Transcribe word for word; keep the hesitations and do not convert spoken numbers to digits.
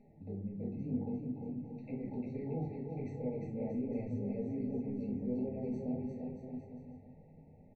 duemilaventicinco en el Consejo Extraordinario de Naciones Unidas del veinticinco de Buenavista,